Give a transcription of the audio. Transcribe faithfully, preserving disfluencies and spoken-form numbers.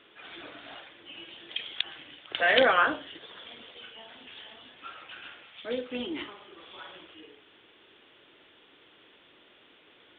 Say Ross. What are you cleaning at?